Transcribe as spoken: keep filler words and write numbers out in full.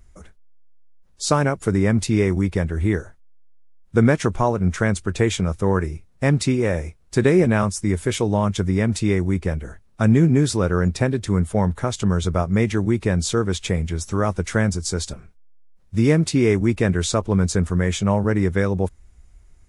Sign up for the M T A Weekender here. The Metropolitan Transportation Authority, M T A, today announced the official launch of the M T A Weekender, a new newsletter intended to inform customers about major weekend service changes throughout the transit system. The M T A Weekender supplements information already available